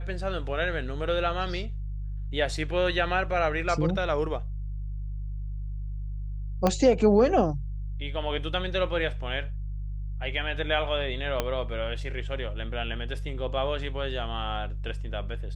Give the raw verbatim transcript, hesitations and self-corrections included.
pensado en ponerme el número de la mami y así puedo llamar para abrir la ¿Sí? puerta de la urba. Hostia, qué bueno. Y como que tú también te lo podrías poner. Hay que meterle algo de dinero, bro, pero es irrisorio. En plan, le metes cinco pavos y puedes llamar trescientas veces.